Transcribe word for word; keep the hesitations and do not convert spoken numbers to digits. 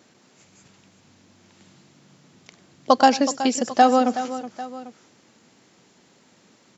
покажи список товаров